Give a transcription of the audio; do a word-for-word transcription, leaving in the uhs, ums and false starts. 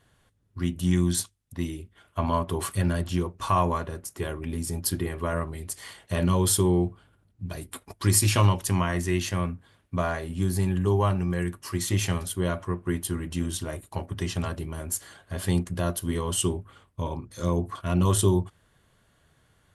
reduce the amount of energy or power that they are releasing to the environment. And also like precision optimization by using lower numeric precisions where appropriate to reduce like computational demands. I think that will also um, help. And also